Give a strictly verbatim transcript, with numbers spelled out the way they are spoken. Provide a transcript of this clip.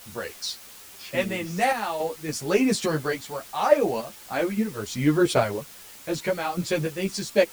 breaks. Jeez. And then now this latest story breaks where Iowa, Iowa University, University of Iowa, has come out and said that they suspect